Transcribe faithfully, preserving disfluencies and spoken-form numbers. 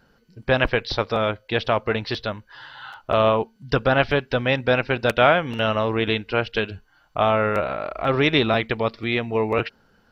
benefits of the guest operating system. Uh, the benefit, the main benefit that I'm you know, really interested are, uh, I really liked about VMware Workstation